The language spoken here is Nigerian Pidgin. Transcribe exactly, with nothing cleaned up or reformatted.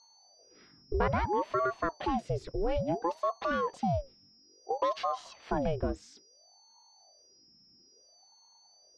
Madami follow for places where you go see plenty bitches for Lagos.